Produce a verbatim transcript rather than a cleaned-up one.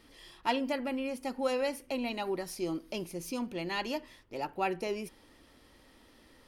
al intervenir este jueves en la inauguración en sesión plenaria de la cuarta edición